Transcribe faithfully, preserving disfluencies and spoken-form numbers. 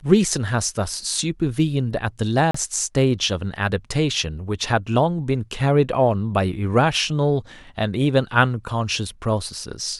Reason has thus supervened at the last stage of an adaptation which had long been carried on by irrational and even unconscious processes.